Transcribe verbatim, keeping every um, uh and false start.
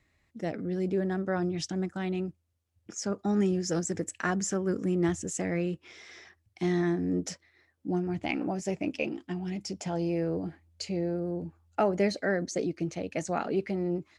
that really do a number on your stomach lining. So only use those if it's absolutely necessary. And one more thing, what was I thinking? I wanted to tell you to, oh, there's herbs that you can take as well. You can